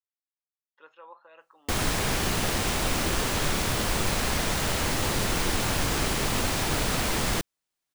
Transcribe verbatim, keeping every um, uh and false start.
Tras trabajar como...